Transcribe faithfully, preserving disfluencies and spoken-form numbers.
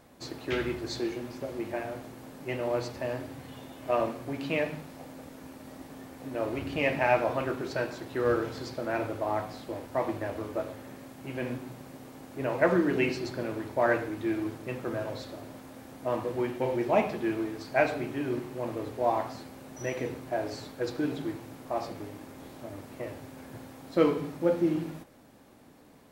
security decisions that we have in O S ten. Um, we can't, you know, we can't have a one hundred percent secure system out of the box. Well, probably never, but even, you know, every release is going to require that we do incremental stuff. Um, but we, what we'd like to do is, as we do one of those blocks, make it as, as good as we possibly uh, can. So what the